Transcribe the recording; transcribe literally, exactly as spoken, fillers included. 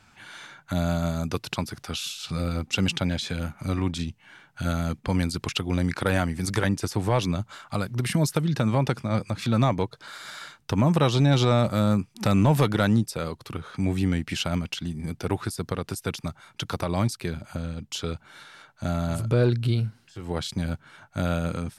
dotyczących też przemieszczania się ludzi pomiędzy poszczególnymi krajami, więc granice są ważne, ale gdybyśmy odstawili ten wątek na, na chwilę na bok, to mam wrażenie, że te nowe granice, o których mówimy i piszemy, czyli te ruchy separatystyczne, czy katalońskie, czy w Belgii, czy właśnie w